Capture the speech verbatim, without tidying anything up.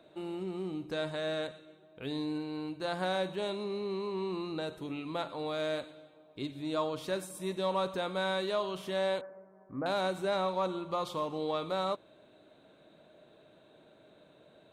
المنتهى عندها جنة المأوى إذ يغشى السدرة ما يغشى ما زاغ البصر وما